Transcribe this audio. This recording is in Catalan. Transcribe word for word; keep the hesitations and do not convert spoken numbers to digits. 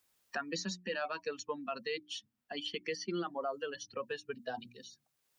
També s'esperava que els bombardeigs aixequessin la moral de les tropes britàniques.